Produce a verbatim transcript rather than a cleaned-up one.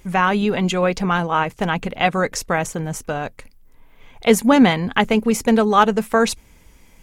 value and joy to my life than I could ever express in this book. As women, I think we spend a lot of the first